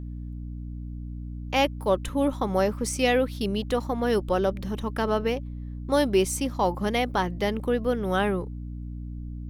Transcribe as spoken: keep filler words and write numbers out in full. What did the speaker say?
এক কঠোৰ সময়সূচী আৰু সীমিত সময় উপলব্ধ থকা বাবে মই বেছি সঘনাই পাঠদান কৰিব নোৱাৰোঁ।